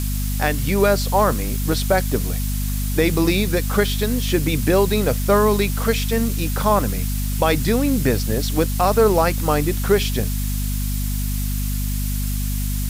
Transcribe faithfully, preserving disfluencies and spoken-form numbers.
and U S Army, respectively. They believe that Christians should be building a thoroughly Christian economy by doing business with other like-minded Christians.